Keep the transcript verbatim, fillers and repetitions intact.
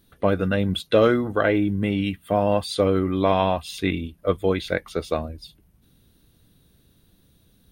by the names Do, Re, Mi, Fa, Sol, La, Si, a voice exercise.